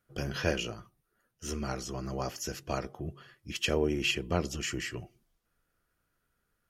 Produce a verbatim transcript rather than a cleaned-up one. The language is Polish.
Pęcherza zmarzła na ławce w parku i chciało jej się bardzo siusiu.